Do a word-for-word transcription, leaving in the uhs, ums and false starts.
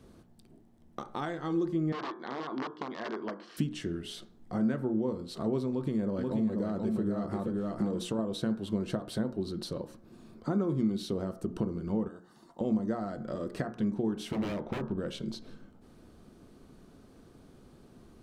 I, I'm looking at it, I'm not looking at it like features. I never was. I wasn't looking at it like, looking oh my God, like, they oh figured out how to figure out how you know, Serato Sample's going to chop samples itself. I know humans still have to put them in order. Oh my God, uh, Captain Chords figured out chord progressions.